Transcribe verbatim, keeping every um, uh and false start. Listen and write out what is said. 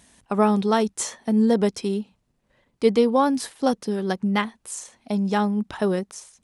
around light and liberty, did they once flutter like gnats and young poets